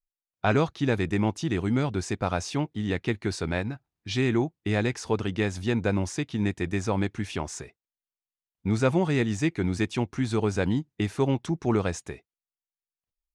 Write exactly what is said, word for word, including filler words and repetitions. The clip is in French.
Alors qu'il avait démenti les rumeurs de séparation il y a quelques semaines, J Lo et Alex Rodriguez viennent d'annoncer qu'ils n'étaient désormais plus fiancés. Nous avons réalisé que nous étions plus heureux amis et ferons tout pour le rester.